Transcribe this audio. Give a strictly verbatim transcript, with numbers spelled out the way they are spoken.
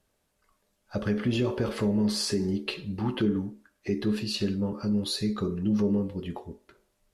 Après plusieurs performances scéniques, Bouteloup est officiellement annoncé comme nouveau membre du groupe.